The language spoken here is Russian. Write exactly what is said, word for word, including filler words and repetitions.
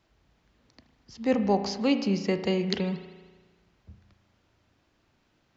sberbox выйди из этой игры